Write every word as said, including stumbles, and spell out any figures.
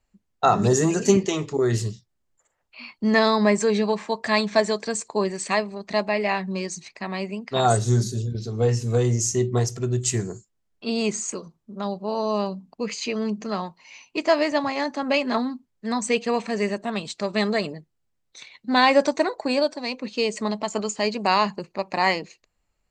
Ah, mas ainda tem tempo hoje. Não, mas hoje eu vou focar em fazer outras coisas, sabe? Vou trabalhar mesmo, ficar mais em Ah, casa. justo, justo. Vai, vai ser mais produtiva. Isso, não vou curtir muito, não. E talvez amanhã também não. Não sei o que eu vou fazer exatamente, tô vendo ainda. Mas eu tô tranquila também, porque semana passada eu saí de barco, eu fui pra praia,